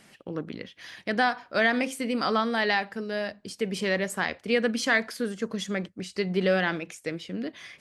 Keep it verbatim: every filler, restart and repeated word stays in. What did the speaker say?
olabilir. Ya da öğrenmek istediğim alanla alakalı işte bir şeylere sahiptir. Ya da bir şarkı sözü çok hoşuma gitmiştir, dili öğrenmek istemişimdir.